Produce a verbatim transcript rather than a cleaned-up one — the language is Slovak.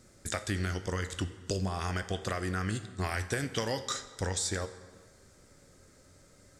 charitatívneho projektu Pomáhame potravinami. No a aj tento rok prosia